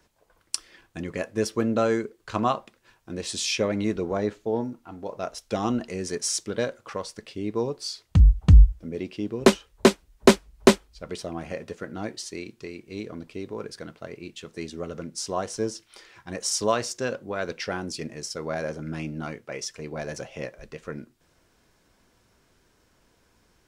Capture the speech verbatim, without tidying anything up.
Then you'll get this window come up, and this is showing you the waveform, and what that's done is it's split it across the keyboards, the MIDI keyboard. So every time I hit a different note, C, D, E on the keyboard, it's going to play each of these relevant slices. And it's sliced it where the transient is, so where there's a main note, basically, where there's a hit, a different